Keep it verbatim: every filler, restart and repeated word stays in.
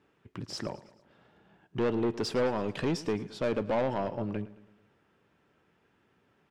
slag. Blir det lite svårare kristid så är det bara om den